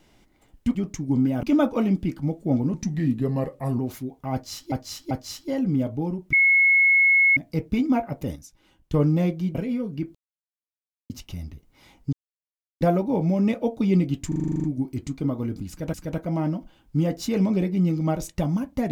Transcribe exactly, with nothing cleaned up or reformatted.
Jotugo mia tuke mag Olimpik mokwongo notugi higa mar alufu achiel mia aboro e piny mar Athens, to ne gi ariyo gi kende. Ndalogo mon ne ok oyienegi tugo e tuke mag Olimpik. Kata kamano, mia achiel mong'ere gi nying mar Stamata